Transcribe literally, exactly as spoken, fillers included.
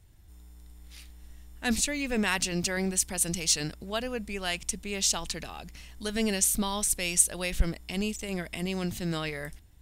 I'm sure you've imagined during this presentation what it would be like to be a shelter dog, living in a small space away from anything or anyone familiar,